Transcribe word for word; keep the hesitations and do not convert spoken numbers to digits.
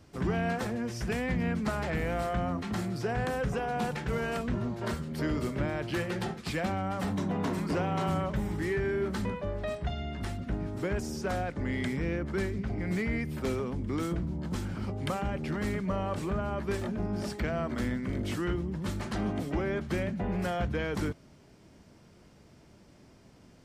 Resting in my arms as I thrill to the magic charms of you. Beside me here beneath the blue, my dream of love is coming true. Within a desert